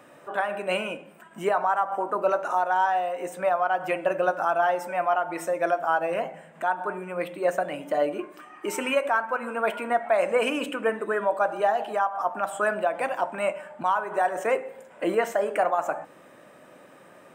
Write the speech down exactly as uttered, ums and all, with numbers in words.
उठाएं कि नहीं ये हमारा फ़ोटो गलत आ रहा है, इसमें हमारा जेंडर गलत आ रहा है, इसमें हमारा विषय गलत आ रहे हैं। कानपुर यूनिवर्सिटी ऐसा नहीं चाहेगी। इसलिए कानपुर यूनिवर्सिटी ने पहले ही स्टूडेंट को ये मौका दिया है कि आप अपना स्वयं जाकर अपने महाविद्यालय से ये सही करवा सकते।